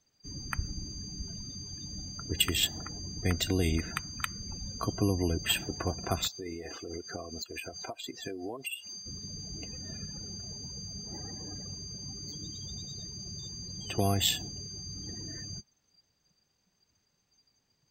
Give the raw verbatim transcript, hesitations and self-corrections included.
which is going to leave a couple of loops for past the uh, fluorocarbon through. So I've passed it through once. Twice,